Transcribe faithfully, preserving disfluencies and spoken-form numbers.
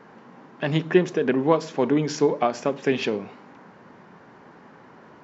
and he claims that the rewards for doing so are substantial.